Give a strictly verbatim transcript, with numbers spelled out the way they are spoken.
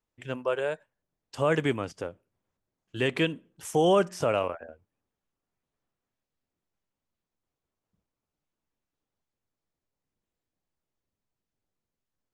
एक नंबर है। थर्ड भी मस्त है। लेकिन फोर्थ सड़ा हुआ है यार।